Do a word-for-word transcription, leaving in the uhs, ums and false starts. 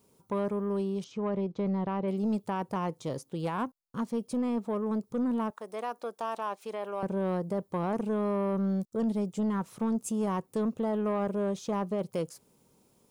părului și o regenerare limitată a acestuia, afecțiunea evoluând până la căderea totală a firelor de păr în regiunea frunții, a tâmplelor și a vertex.